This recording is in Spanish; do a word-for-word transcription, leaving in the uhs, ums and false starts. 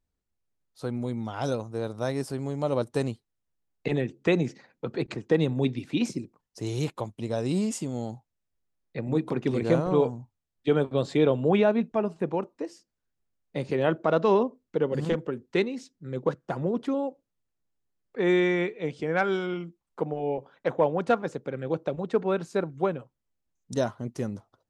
Soy muy malo, de verdad que soy muy malo para el tenis. En el tenis, es que el tenis es muy difícil. Sí, es complicadísimo. Es muy, Muy porque, por ejemplo, complicado. yo me considero muy hábil para los deportes, en general para todo, pero por Ujú. ejemplo, el tenis me cuesta mucho, eh, en general, como he jugado muchas veces, pero me cuesta mucho poder ser bueno. Ya, entiendo.